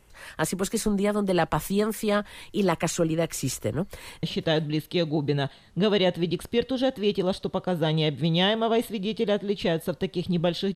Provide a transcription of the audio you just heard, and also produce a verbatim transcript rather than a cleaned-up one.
Así pues que es un día donde la paciencia y la casualidad existen, ¿no? Считают близкие Губина. Говорят, ведь эксперт уже ответила, что показания обвиняемого и свидетеля отличаются в таких небольших